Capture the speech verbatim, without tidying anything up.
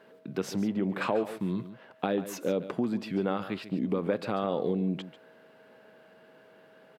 das Medium kaufen als äh, positive Nachrichten über Wetter und